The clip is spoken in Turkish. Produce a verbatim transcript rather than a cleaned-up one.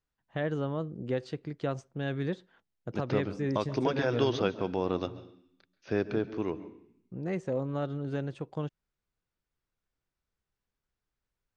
her zaman gerçeklik yansıtmayabilir. Ya E tabii tabii. hepsi için Aklıma geldi o söylemiyorum bunu. sayfa bu arada. F P Pro. Neyse onların üzerine çok